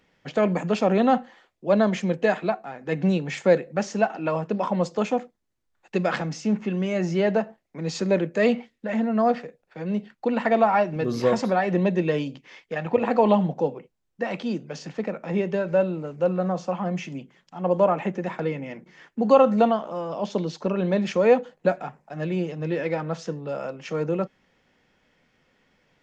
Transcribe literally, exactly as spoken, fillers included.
اشتغل ب حداشر هنا وانا مش مرتاح، لا ده جنيه مش فارق. بس لا، لو هتبقى خمستاشر هتبقى خمسين في المية زياده من السالري بتاعي، لا هنا انا وافق. فاهمني؟ كل حاجه لها عائد مادي حسب بالظبط. العائد المادي اللي هيجي. يعني كل حاجه ولها مقابل، ده اكيد. بس الفكره هي ده ده ال- ده اللي انا الصراحه همشي بيه. انا بدور على الحته دي حاليا يعني. مجرد ان انا آه، اوصل للاستقرار المالي شويه، لا انا ليه انا ليه اجي على نفس ال- الشويه دول.